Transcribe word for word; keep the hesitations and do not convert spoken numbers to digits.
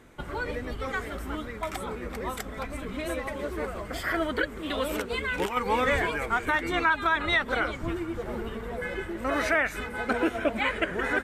Отойди на два метра. Нарушаешь.